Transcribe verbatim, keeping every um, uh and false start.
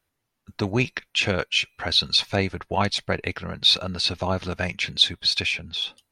The weak church presence favored widespread ignorance and the survival of ancient superstitions.